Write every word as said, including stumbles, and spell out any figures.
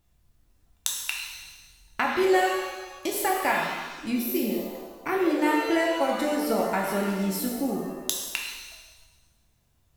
Abila, Isaka, Yusin, Amina kple Kɔdzo zɔ azɔli yi suku.